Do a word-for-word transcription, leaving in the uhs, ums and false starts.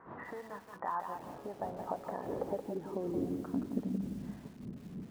Schön, dass du da bist, hier beim Podcast Happy Holy Confidence.